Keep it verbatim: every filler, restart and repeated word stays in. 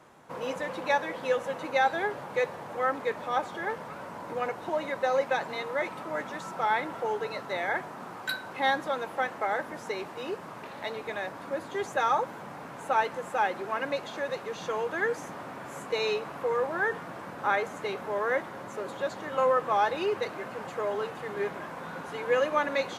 Knees are together, heels are together, good form, good posture. You want to pull your belly button in right towards your spine, holding it there. Hands on the front bar for safety. And you're going to twist yourself side to side. You want to make sure that your shoulders stay forward, eyes stay forward. So it's just your lower body that you're controlling through movement. So you really want to make